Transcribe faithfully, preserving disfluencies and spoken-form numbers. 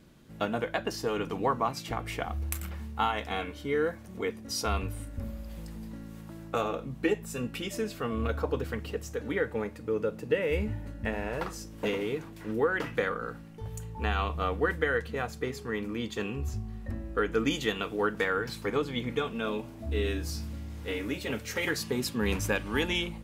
Another episode of the Warboss Chop Shop. I am here with some uh, bits and pieces from a couple different kits that we are going to build up today as a Word Bearer. Now, uh, Word Bearer Chaos Space Marine Legions, or the Legion of Word Bearers, for those of you who don't know, is a legion of traitor space marines that really